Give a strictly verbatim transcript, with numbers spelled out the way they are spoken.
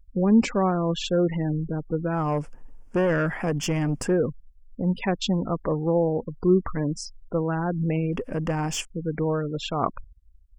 One trial showed him that the valve there had jammed too. and catching up a roll of blueprints, the lad made a dash for the door of the shop.